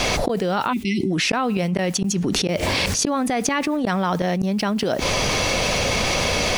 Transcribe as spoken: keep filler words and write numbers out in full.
获得二百五十澳元的经济补贴，希望在家中养老的年长者